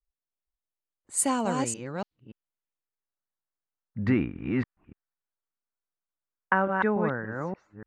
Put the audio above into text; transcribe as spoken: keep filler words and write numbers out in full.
Salary. D. Outdoors.